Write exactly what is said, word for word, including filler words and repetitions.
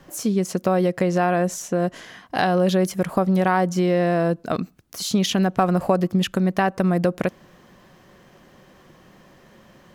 Це той, який зараз лежить в Верховній Раді, точніше, напевно, ходить між комітетами і допрацює.